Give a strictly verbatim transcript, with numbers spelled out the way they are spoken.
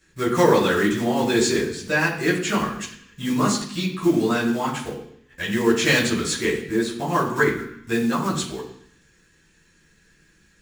The corollary to all this is that, if charged, you must keep cool and watchful, and your chance of escape is far greater than non-sport.